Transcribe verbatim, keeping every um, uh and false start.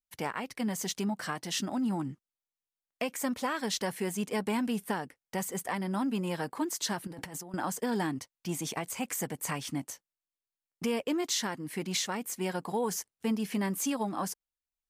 der Eidgenössisch-Demokratischen Union. Exemplarisch dafür sieht er Bambi Thug, das ist eine non-binäre kunstschaffende Person aus Irland, die sich als Hexe bezeichnet. Der Imageschaden für die Schweiz wäre groß, wenn die Finanzierung aus